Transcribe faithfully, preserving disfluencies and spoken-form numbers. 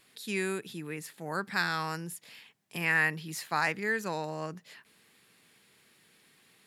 cute. He weighs four pounds and he's five years old.